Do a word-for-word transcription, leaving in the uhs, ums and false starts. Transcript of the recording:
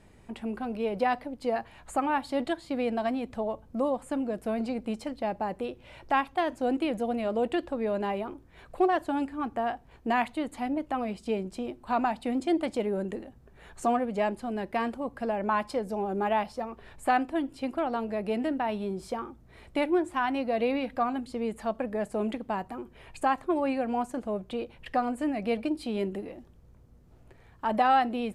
Chumkangi Jakubja, Sanga Shijivi Naganito, Lo Simga Zonji Dichil Jabadi, Darta Zondi Zoni Lojutovio Nayang, Kona Zonkanta, Nashu Tamitang Exchange, Kwama Junjin the Jirundu. Songrib Jamson, Ganto Color Matches on Marashang, Samton Chinkurlanga Gendon by Yinxiang. Derman Sani Garevi Ganlam Shivi Topperga Somjik Batang, Satan Uyghur Monsel Hobji, Skanzen Gerginchi Yendu. Adawan